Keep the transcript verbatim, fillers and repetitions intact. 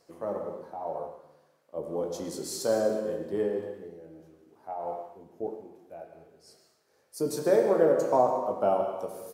incredible power of what Jesus said and did and how important that is. So today we're going to talk about the